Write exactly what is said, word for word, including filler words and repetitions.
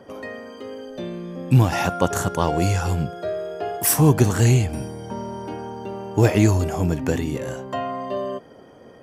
محطة خطاويهم فوق الغيم، وعيونهم البريئة